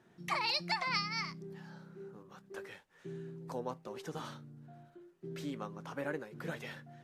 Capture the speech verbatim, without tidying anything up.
帰るか。まったく困ったお人だ。ピーマンが食べられないくらいで